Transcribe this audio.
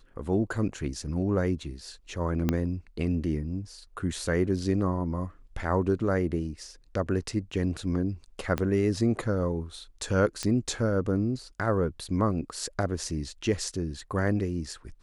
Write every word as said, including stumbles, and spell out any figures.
of all countries and all ages, Chinamen, Indians, crusaders in armour, powdered ladies, doubleted gentlemen, cavaliers in curls, Turks in turbans, Arabs, monks, abbesses, jesters, grandees with